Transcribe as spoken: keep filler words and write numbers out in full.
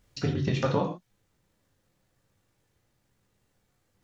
disponibilité, je sais pas toi.